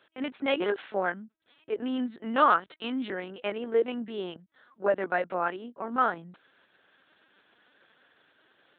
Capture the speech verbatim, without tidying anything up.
In its negative form, it means not injuring any living being, whether by body or mind.